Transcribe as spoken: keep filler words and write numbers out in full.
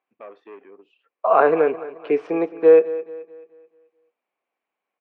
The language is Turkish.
tavsiye ediyoruz. Aynen, kesinlikle